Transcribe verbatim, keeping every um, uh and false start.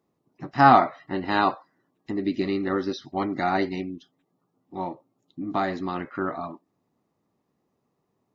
power, and how in the beginning there was this one guy named, well, by his moniker of